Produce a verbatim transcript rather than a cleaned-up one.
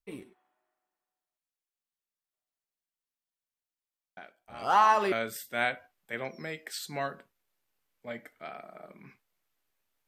Um, because that they don't make smart like um